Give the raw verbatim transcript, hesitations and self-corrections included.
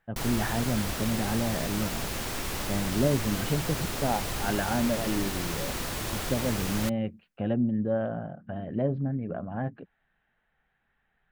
كل حاجة معتمدة على اللغة. فلازم عشان تطلع على عمل، تشتغل هناك، كلام من ده، فلازم يبقى معاك